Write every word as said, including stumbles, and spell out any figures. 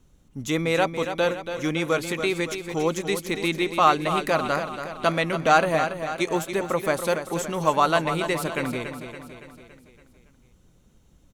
ਜੇ ਮੇਰਾ ਪੁੱਤਰ ਯੂਨੀਵਰਸਿਟੀ ਵਿੱਚ ਖੋਜ ਦੀ ਸਥਿਤੀ ਦੀ ਭਾਲ ਨਹੀਂ ਕਰਦਾ, ਤਾਂ ਮੈਨੂੰ ਡਰ ਹੈ ਕਿ ਉਸ ਦੇ ਪ੍ਰੋਫੈਸਰ ਉਸ ਨੂੰ ਹਵਾਲਾ ਨਹੀਂ ਦੇ ਸਕਣਗੇ।